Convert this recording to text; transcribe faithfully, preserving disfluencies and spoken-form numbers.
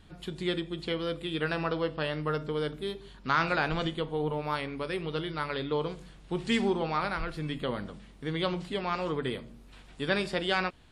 சுத்திகரிப்பு செய்வதற்கு இரணைமடுவை பயன்படுத்துவதற்கு நாங்கள் அனுமதிக்கப் போகிறோமா என்பதை முதலில் நாங்கள் எல்லோரும் புத்திபூர்வமாக நாங்கள் சிந்திக்க வேண்டும். இது மிக முக்கியமான ஒரு விடயம். இதனை சரியான